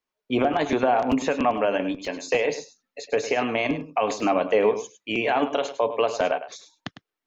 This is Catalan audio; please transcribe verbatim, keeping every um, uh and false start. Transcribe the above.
Hi van ajudar un cert nombre de mitjancers, especialment els nabateus i altres pobles àrabs.